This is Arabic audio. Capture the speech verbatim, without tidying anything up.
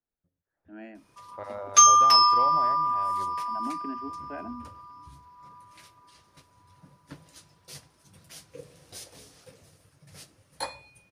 تمام. فلو ده على الدراما يعني هيعجبك. انا ممكن اشوفه فعلا.